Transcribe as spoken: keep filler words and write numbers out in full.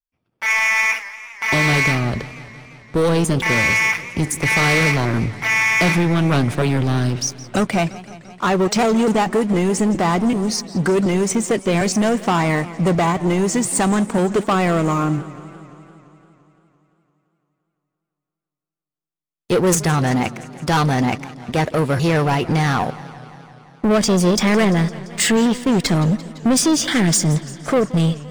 Oh my god. Boys and girls, it's the fire alarm. Everyone run for your lives. Okay. I will tell you that good news and bad news. Good news is that there's no fire. The bad news is someone pulled the fire alarm. It was Dominic. Dominic, get over here right now. What is it, Arella? Tree Futon, Missus Harrison, Courtney,